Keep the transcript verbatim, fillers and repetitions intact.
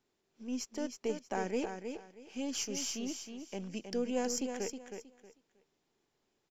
Mister Teh Tarik, Hei Sushi and Victoria's Secret.